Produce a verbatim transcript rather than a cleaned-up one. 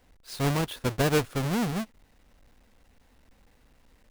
So much the better for me.